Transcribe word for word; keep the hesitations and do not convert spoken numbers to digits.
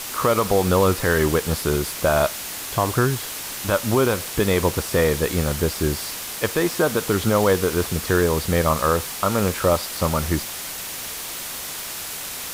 credible military witnesses that Tom Cruise that would have been able to say that, you know, this is, if they said that there's no way that this material is made on Earth, I'm going to trust someone who's